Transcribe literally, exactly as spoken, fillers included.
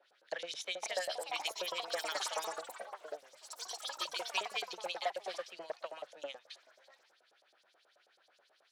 Resistencia onde depende da nação e defende a dignidade da população mortal.